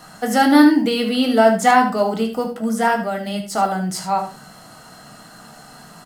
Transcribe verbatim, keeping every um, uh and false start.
प्रजनन देवी लज्जा गौरीको पूजा गर्ने चलन छ।